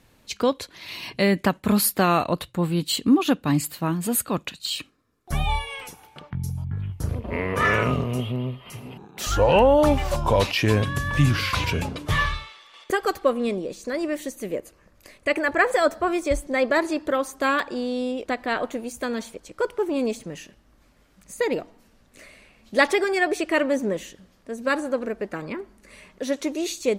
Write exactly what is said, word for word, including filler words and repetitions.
Kot, ta prosta odpowiedź może Państwa zaskoczyć. Co w kocie piszczy? Co kot powinien jeść? No niby wszyscy wiedzą. Tak naprawdę odpowiedź jest najbardziej prosta i taka oczywista na świecie. Kot powinien jeść myszy. Serio. Dlaczego nie robi się karmy z myszy? To jest bardzo dobre pytanie. Rzeczywiście